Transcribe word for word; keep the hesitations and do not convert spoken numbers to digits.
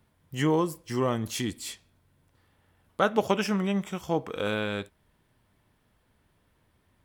جوز جورانچیچ. بعد با خودشون میگن که خب